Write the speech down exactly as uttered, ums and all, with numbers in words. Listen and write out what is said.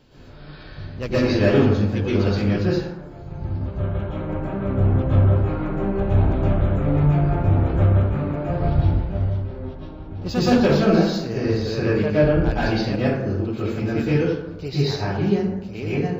Ya que quisieron los incentivos a señores. Esas personas eh, se dedicaron a diseñar productos financieros que sabían que eran